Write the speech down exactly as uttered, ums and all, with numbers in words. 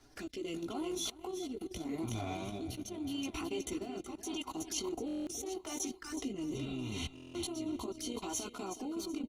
그렇게 된 건 십구 세기부터예요. 네. 초창기 바게트가 껍질이 거칠고 살까지 크기는데 엄청 겉이 바삭하고 속이